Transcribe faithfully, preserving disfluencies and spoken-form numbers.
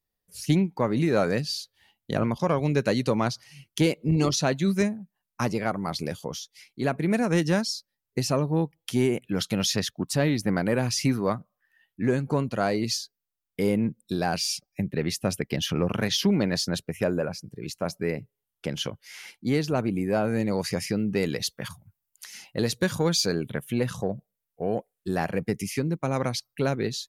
cinco habilidades y a lo mejor algún detallito más que nos ayude a llegar más lejos. Y la primera de ellas es algo que los que nos escucháis de manera asidua lo encontráis en las entrevistas de Kenso, los resúmenes en especial de las entrevistas de Kenso, y es la habilidad de negociación del espejo. El espejo es el reflejo o la repetición de palabras claves